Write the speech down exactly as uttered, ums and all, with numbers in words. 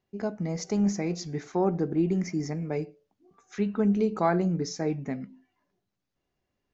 Pick up nesting sites before the breeding season by frequently calling beside them.